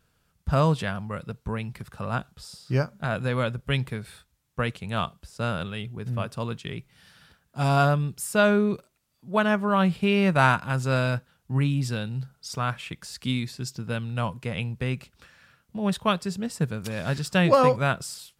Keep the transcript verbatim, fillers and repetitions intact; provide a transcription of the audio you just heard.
Pearl Jam were at the brink of collapse. Yeah. Uh, they were at the brink of breaking up, certainly, with mm. Vitology. Um, so whenever I hear that as a reason slash excuse as to them not getting big, I'm always quite dismissive of it. I just don't well, think that's